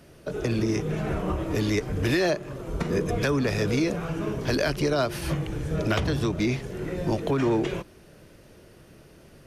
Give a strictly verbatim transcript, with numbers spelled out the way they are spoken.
اللي اللي بناء الدولة هذه الاعتراف نعتز به ونقولوا